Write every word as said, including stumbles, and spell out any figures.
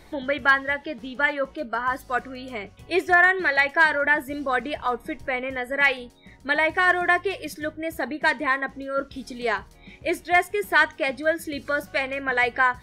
मुंबई बांद्रा के दीवा योग के बाहर स्पॉट हुई है। इस दौरान Malaika Arora gym body outfit पहने नजर आई। मलाइका अरोड़ा के इस लुक ने सभी का ध्यान अपनी ओर खींच लिया। इस ड्रेस के साथ कैजुअल स्लीपर्स पहने मलाइका